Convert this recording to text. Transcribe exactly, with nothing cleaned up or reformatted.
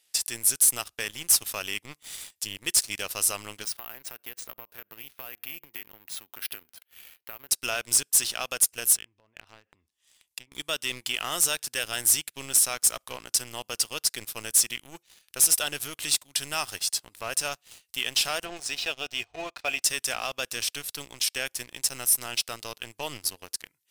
den Sitz nach Berlin zu verlegen. Die Mitgliederversammlung des Vereins hat jetzt aber per Briefwahl gegen den Umzug gestimmt. Damit bleiben siebzig Arbeitsplätze in Bonn erhalten. Gegenüber dem G A sagte der Rhein-Sieg-Bundestagsabgeordnete Norbert Röttgen von der C D U, das ist eine wirklich gute Nachricht. Und weiter, die Entscheidung sichere die hohe Qualität der Arbeit der Stiftung und stärkt den internationalen Standort in Bonn, so Röttgen.